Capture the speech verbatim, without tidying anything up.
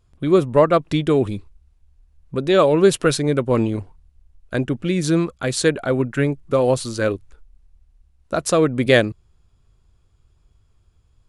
We was brought up teetotal, but they are always pressing it upon you. And to please him, I said I would drink the horse's health. That's how it began.